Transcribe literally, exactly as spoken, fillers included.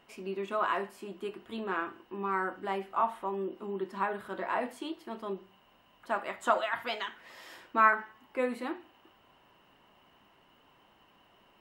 die er zo uitziet, dikke prima. Maar blijf af van hoe het huidige eruit ziet. Want dan zou ik echt zo erg vinden. Maar keuze.